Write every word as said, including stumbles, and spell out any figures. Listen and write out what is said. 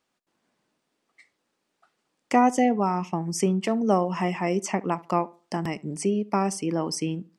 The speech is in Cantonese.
家姐話紅線中路係喺赤鱲角但係唔知巴士路線